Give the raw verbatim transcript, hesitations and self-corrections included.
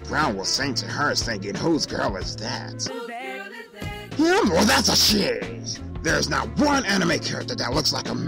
Brown will sing to her thinking, whose girl is that? Him? Well, that's a she! There's not one anime character that looks like a